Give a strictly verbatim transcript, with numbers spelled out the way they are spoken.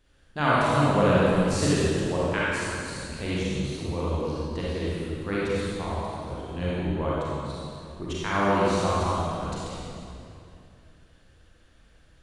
Now, to know whatever considers what accidents and occasions the world is indebted for the greatest part of those noble writings which hourly start up.